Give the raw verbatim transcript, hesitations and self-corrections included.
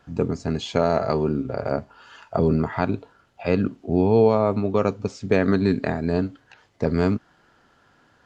ده مثلا الشقة أو ال- أو المحل. حلو، وهو مجرد بس بيعمل لي الإعلان. تمام.